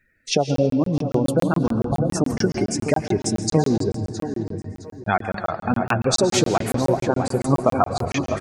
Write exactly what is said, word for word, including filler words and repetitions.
Chardonnay goes down and some trinkets and gadgets and tourism and, and the social life and all that kind of stuff, and all that kind of social life.